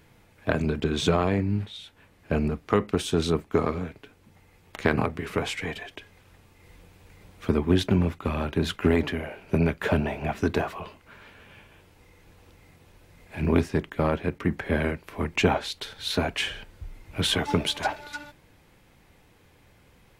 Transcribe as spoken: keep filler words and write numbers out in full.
and the designs and the purposes of God cannot be frustrated. For the wisdom of God is greater than the cunning of the devil. And with it God had prepared for just such a circumstance.